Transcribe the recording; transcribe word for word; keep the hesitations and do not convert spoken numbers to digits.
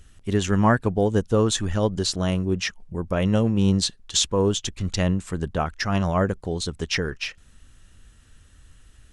It is remarkable that those who held this language were by no means disposed to contend for the doctrinal articles of the Church.